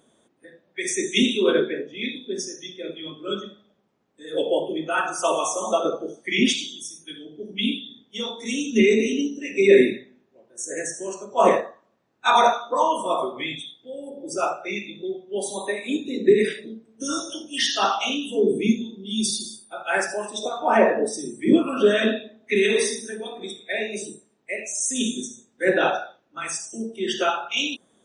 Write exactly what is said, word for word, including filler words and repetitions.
Percebi que eu era perdido, percebi que havia uma grande é, oportunidade de salvação dada por Cristo, que se entregou por mim, e eu criei nele e me entreguei a ele. Essa é a resposta correta. Agora, provavelmente, poucos atentem ou possam até entender o tanto que está envolvido nisso. A, a resposta está correta. Você viu o Evangelho, creu e se entregou a Cristo. É isso. É simples, verdade. Mas o que está